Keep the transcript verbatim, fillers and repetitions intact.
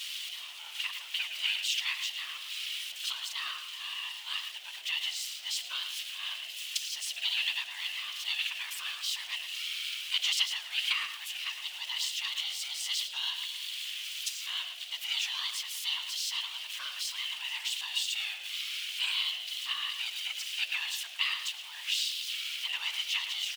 It goes from bad to worse. And the way the judges